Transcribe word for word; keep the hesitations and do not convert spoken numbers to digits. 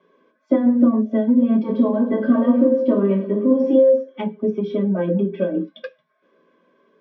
Sam Thompson later told the colorful story of the Hoosiers' acquisition by Detroit.